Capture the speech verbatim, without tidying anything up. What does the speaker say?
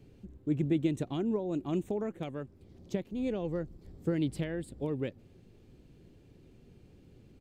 we can begin to unroll and unfold our cover, checking it over for any tears or rip.